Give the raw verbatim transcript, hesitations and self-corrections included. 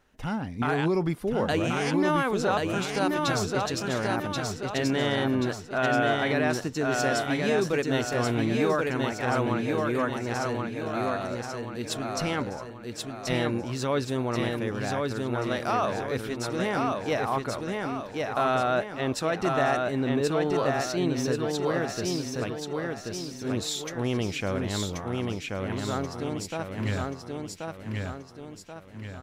time. You're I, a little before. Uh, right? I know I was up for stuff. It just, it just never happened. And then uh, I got asked to do this S V U, but it meant going to New York. And I'm like, I don't want to go to New York. And they said, I don't want to go to New York. And they said, it's with Tambor. It's with Tambor. And he's always been one of my favorite actors. He's always been one of my favorite actors. Oh, if it's with him, yeah, I'll go with him. Yeah. And so I did that in the middle of the scene. He said, swear at this. He said, swear at this. Doing a streaming show at Amazon. Streaming show at Amazon. Amazon's doing stuff. Amazon's doing stuff. Amazon's doing stuff. Yeah.